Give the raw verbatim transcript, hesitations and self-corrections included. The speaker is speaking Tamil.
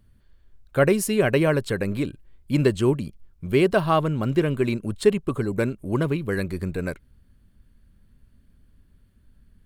கடைசி அடையாளச் சடங்கில், இந்த ஜோடி வேத ஹாவன் மந்திரங்களின் உச்சரிப்புகளுடன் உணவை வழங்குகின்றனர்.